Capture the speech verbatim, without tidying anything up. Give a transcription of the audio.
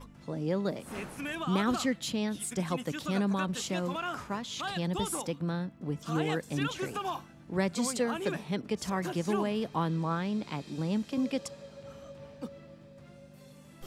play a lick. Now's your chance to help the Canna Mom Show crush cannabis stigma with your entry. Register for the hemp guitar giveaway online at Lambkin Guitar.